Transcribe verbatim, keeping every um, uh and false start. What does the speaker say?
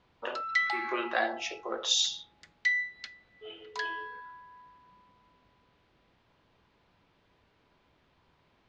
people than shepherds.